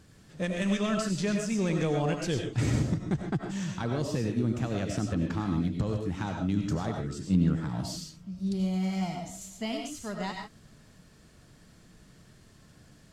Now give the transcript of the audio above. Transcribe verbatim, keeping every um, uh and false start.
And, and we learned some Gen Z lingo on it, too. I will say that you and Kelly have something in common. You both have new drivers in your house. Yes. Thanks for that.